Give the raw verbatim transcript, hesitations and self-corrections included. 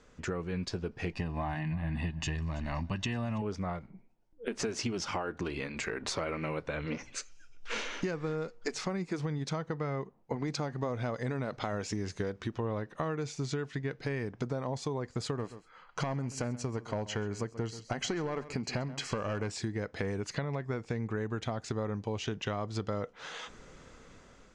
drove into the picket line and hit Jay Leno. But Jay Leno was not, it says he was hardly injured, so I don't know what that means. Yeah, the it's funny because when you talk about, when we talk about how internet piracy is good, people are like, artists deserve to get paid. But then also like the sort of common sense of the culture is like, there's actually a lot of contempt for artists who get paid. It's kind of like that thing Graeber talks about in Bullshit Jobs about